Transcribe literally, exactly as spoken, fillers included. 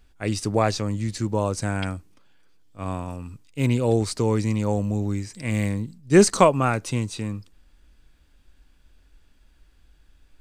I used to watch on YouTube all the time. Um, any old stories, any old movies. And this caught my attention